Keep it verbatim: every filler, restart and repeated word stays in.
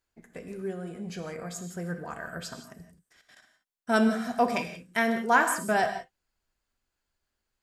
that you really enjoy, or some flavored water or something. Um, okay, and last but